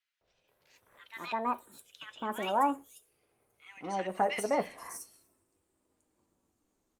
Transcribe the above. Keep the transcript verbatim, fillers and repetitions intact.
I've done that counting away. Now we just hope for the best.